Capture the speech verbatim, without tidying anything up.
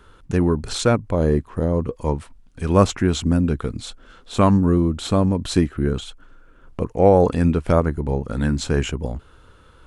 They were beset by a crowd of illustrious mendicants, some rude, some obsequious, but all indefatigable and insatiable.